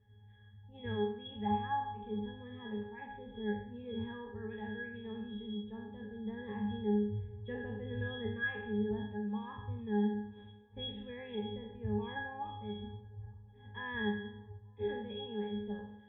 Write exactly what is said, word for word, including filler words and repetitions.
you know, leave the house because someone had a crisis or needed help or whatever. You know, he's just jumped up and done it. I've seen him jump up in the middle of the night because we left a moth in the sanctuary and it set the alarm off. And um, but anyway, so